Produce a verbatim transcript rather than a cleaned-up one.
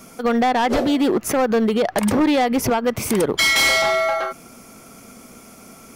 ಗೊಂಡ ರಾಜಬೀದಿ ಉತ್ಸವದೊಂದಿಗೆ ಅದ್ಧೂರಿಯಾಗಿ ಸ್ವಾಗತಿಸಿದರು.